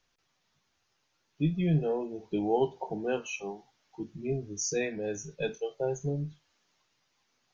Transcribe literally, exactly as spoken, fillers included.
Did you know that the word "commercial" could mean the same as "advertisement"?